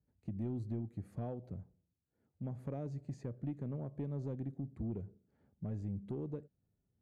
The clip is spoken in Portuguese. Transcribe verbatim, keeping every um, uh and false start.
que Deus deu o que falta, uma frase que se aplica não apenas à agricultura, mas em toda